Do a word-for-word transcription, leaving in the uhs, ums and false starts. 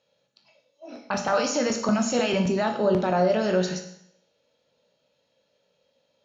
Hasta hoy se desconoce la identidad o el paradero de los asesinos.